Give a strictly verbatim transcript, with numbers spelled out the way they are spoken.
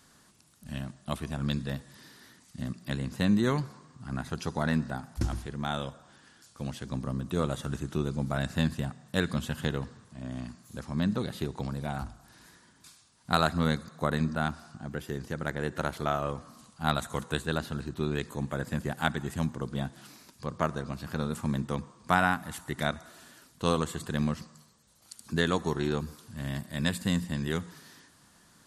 eh, oficialmente eh, el incendio. A las ocho cuarenta ha firmado, como se comprometió, la solicitud de comparecencia el consejero eh, de Fomento, que ha sido comunicada a las nueve cuarenta a Presidencia para que dé traslado a las Cortes de la solicitud de comparecencia a petición propia por parte del consejero de Fomento para explicar todos los extremos de lo ocurrido eh, en este incendio